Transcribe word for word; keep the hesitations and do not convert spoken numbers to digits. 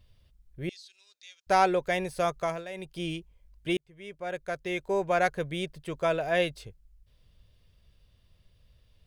विष्णु देवता लोकनिसँ कहलनि कि पृथ्वी पर कतेको बरख बीत चुकल अछि।